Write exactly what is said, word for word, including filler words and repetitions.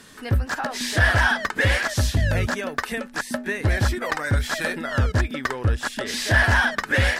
Sniffing coke. Shut up, bitch. Hey, yo, Kim the spit. Man, she don't write her shit. Nah, Biggie wrote her shit. Shut up, bitch.